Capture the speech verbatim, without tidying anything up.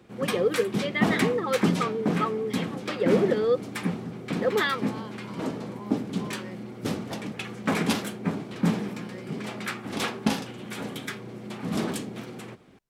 Không có giữ được cái đá nắng thôi, chứ còn còn em không có giữ được, đúng không?